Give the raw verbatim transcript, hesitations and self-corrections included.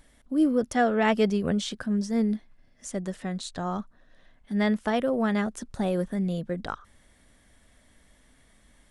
"We will tell Raggedy when she comes in," said the French doll, and then Fido went out to play with a neighbor doll.